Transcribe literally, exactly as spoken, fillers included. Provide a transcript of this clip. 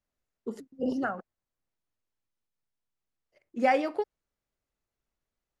O filme original. E aí eu